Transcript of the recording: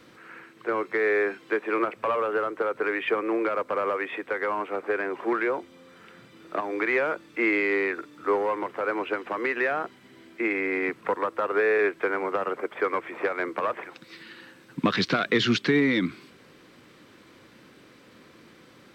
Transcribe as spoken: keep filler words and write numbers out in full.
Tengo que decir unas palabras delante de la televisión húngara para la visita que vamos a hacer en julio a Hungría, y luego almorzaremos en familia y por la tarde tenemos la recepción oficial en Palacio. Majestad, ¿es usted